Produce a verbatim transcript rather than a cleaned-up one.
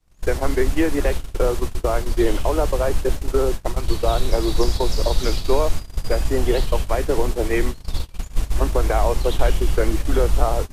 Dann haben wir hier direkt äh, sozusagen den Aula-Bereich der Schule, kann man so sagen, also so einen großen offenen Floor. Da stehen direkt auch weitere Unternehmen und von da aus verteilt sich dann die Schülerzahl